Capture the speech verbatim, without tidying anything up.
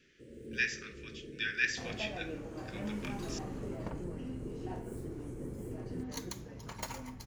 less unfortunate, their less fortunate counterparts.